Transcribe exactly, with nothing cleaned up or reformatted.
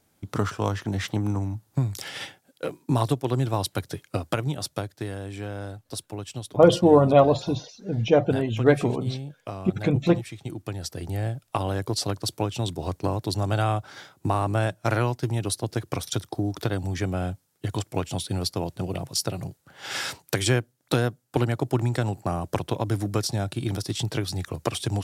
prošlo až k dnešním dnům. Hmm. Má to podle mě dva aspekty. První aspekt je, že ta společnost post-war analysis of Japanese records všichni, všichni úplně stejně, ale jako celek ta společnost bohatla. To znamená, máme relativně dostatek prostředků, které můžeme jako společnost investovat nebo dávat stranou. Takže to je podle mě jako podmínka nutná pro to, aby vůbec nějaký investiční trh vznikl. Prostě